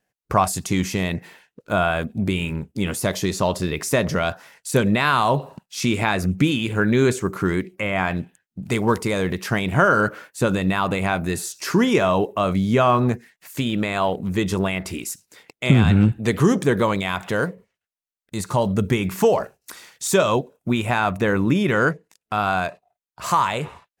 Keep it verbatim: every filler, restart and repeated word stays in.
prostitution, uh, being, you know, sexually assaulted, et cetera. So now she has B, her newest recruit, and they work together to train her. So then now they have this trio of young female vigilantes. And mm-hmm. the group they're going after is called the Big Four. So we have their leader, uh, Hai,